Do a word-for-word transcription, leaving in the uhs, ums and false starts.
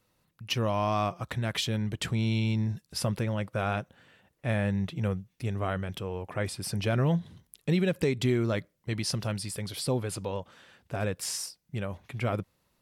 draw a connection between something like that and, you know, the environmental crisis in general. And even if they do, like maybe sometimes these things are so visible that it's, you know, can drive the